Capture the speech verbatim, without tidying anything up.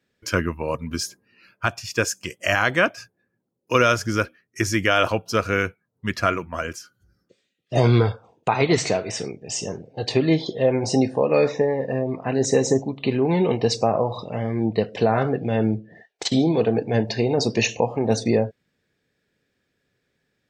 geworden bist. Hat dich das geärgert? Oder hast du gesagt, ist egal, Hauptsache Metall um den Hals? Ähm, beides, glaube ich, so ein bisschen. Natürlich ähm, sind die Vorläufe ähm, alle sehr, sehr gut gelungen und das war auch ähm, der Plan mit meinem Team oder mit meinem Trainer so besprochen, dass wir